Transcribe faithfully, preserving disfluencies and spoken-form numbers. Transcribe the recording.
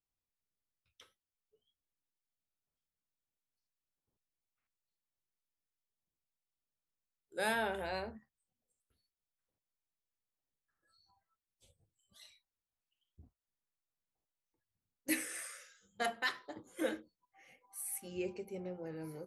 Ajá. Sí, es que tiene buena